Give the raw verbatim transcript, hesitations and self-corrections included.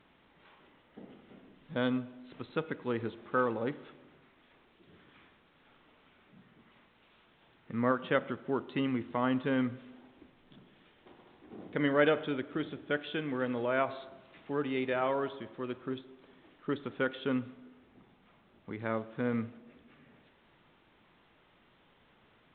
and specifically his prayer life. In Mark chapter fourteen, we find him coming right up to the crucifixion. We're in the last forty-eight hours before the cru- crucifixion. We have him